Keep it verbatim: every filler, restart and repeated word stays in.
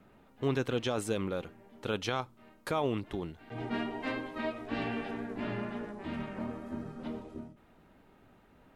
Unde trăgea Zemmler? Trăgea ca un tun.